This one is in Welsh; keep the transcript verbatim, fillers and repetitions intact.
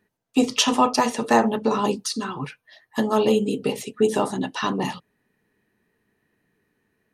Bydd trafodaeth o fewn y blaid nawr yng ngoleuni beth ddigwyddodd yn y panel.